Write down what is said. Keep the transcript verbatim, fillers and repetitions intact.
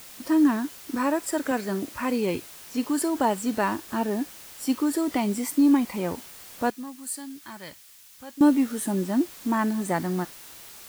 बिथाङा भारत सोरखारजों फारियै जिगुजौ बाजिबा आरो जिगुजौ दाइनजिस्नि मायथाइयाव पद्म भूषण आरो पद्म विभूषणजों मान होजादोंमोन।